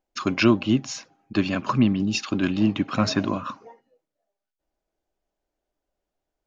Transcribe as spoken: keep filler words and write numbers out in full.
Joe Ghiz devient Premier ministre de l'Île-du-Prince-Édouard.